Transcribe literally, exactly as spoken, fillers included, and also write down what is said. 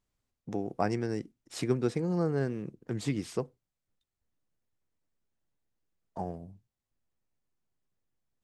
뭐 아니면은 지금도 생각나는 음식이 있어? 어.